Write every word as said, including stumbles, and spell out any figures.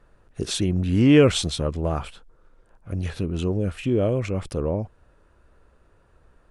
It seemed years since I'd laughed, and yet it was only a few hours after all.